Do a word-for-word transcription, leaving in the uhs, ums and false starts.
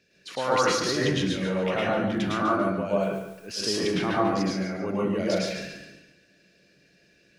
As far as the stages go, like how do you determine what a stage company is in, and what do you guys